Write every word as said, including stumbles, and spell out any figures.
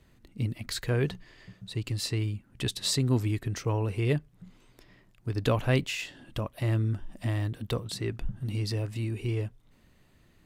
in Xcode. So you can see just a single view controller here with a .h, a .m and a .zib, and here's our view here.